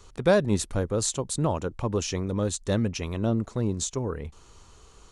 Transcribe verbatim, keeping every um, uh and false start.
The bad newspaper stops not at publishing the most damaging and unclean story.